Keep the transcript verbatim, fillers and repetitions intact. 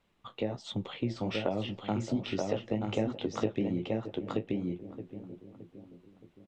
cartes sont prises en charge ainsi que certaines cartes prépayées.